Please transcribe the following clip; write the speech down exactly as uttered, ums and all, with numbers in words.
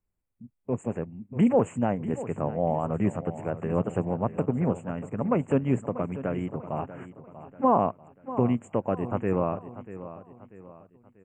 そうすみません。見もしないんですけども、あの、リュウさんと違って、私はもう全く見もしないんですけど、まあ一応ニュースとか見たりとか、まあ、土日とかで、例えば、